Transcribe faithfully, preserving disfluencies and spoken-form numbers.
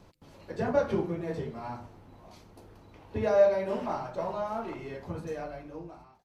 အကြမ်းဖက်ဖြိုခွင်းတဲ့အချိန်မှာတရားရဂိုင်နှုန်းမှာအကြောင်းသားတွေရဲ့ခုနှစ်ဆယ်ရာခိုင်နှုန်းက